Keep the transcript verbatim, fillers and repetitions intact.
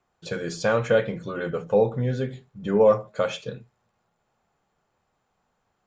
to the soundtrack included the folk music "Dua Kashtin".